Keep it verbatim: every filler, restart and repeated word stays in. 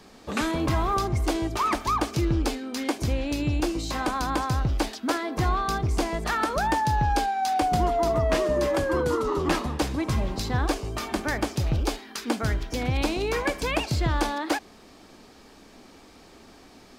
My dog says to irritation. My dog says ah woo. Irritation, birthday, birthday, irritation.